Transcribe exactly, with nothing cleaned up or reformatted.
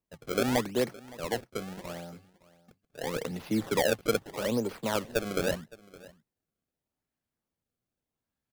فلما كبرت عرفت ان ان في سرعات كده بتتعمل اسمها الترم براند.